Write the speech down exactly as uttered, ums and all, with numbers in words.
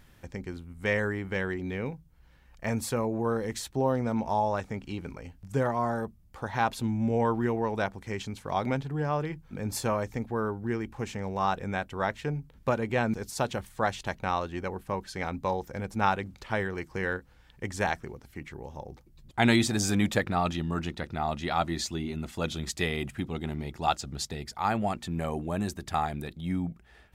I think is very, very new. And so we're exploring them all, I think, evenly. There are perhaps more real-world applications for augmented reality. And so I think we're really pushing a lot in that direction. But again, it's such a fresh technology that we're focusing on both, and it's not entirely clear exactly what the future will hold. I know you said this is a new technology, emerging technology. Obviously, in the fledgling stage, people are going to make lots of mistakes. I want to know, when is the time that you